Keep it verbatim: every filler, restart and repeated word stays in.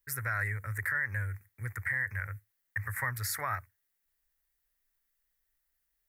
the value of the current node with the parent node and performs a swap